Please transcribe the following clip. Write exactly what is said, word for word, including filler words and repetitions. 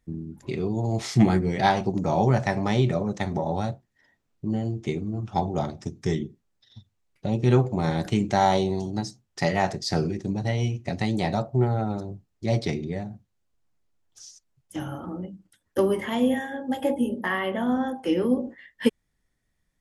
Ừ, kiểu mọi người ai cũng đổ ra thang máy, đổ ra thang bộ hết, nên kiểu nó hỗn loạn cực kỳ. Tới cái lúc mà thiên tai nó xảy ra thực sự thì mới thấy, cảm thấy nhà đất nó giá trị á. Trời ơi, tôi thấy á, mấy cái thiên tai đó kiểu